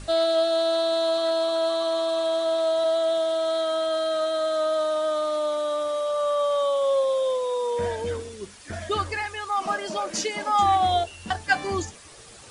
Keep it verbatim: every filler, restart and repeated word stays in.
do Grêmio Novo Horizontino, marca dos